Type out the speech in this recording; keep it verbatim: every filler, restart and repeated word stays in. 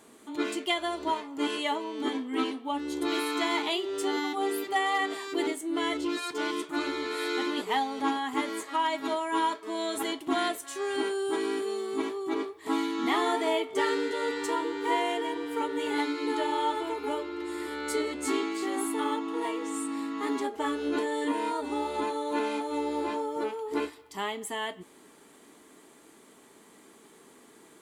Together while the yeomanry watched, Mister Ayton was there with his Majesty's crew, but we held our heads high for our cause, it was true. Now they've dandled Tom Palin from the end of a rope to teach us our place and abandon our hope. Times had